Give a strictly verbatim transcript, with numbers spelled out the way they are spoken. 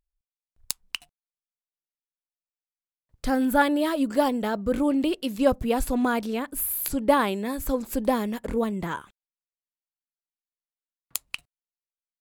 Tanzania, Uganda, Burundi, Ethiopia, Somalia, Sudan, South Sudan, Rwanda.